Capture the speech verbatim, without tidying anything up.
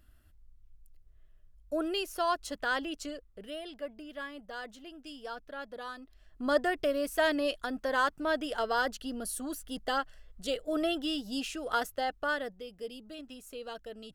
उन्नी सौ छताली च, रेलगड्डी राहें दार्जिलिंग दी यात्रा दरान, मदर टेरेसा ने अंतरात्मा दी आवाज गी मसूस कीता जे उ'नें गी यीशु आस्तै भारत दे गरीबें दी सेवा करनी चाहिदी।